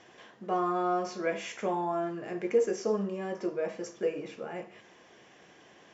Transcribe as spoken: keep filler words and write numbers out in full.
bars restaurant and because it's so near to Raffles Place right